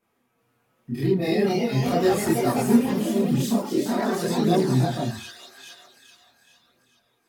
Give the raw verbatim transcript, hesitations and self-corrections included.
Grimert est traversé par deux tronçons du Sentier international des Appalaches.